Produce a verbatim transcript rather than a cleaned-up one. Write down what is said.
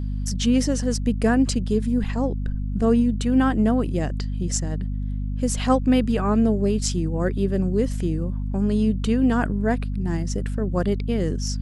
Jesus has begun to give you help, though you do not know it yet, he said. His help may be on the way to you or even with you, only you do not recognize it for what it is.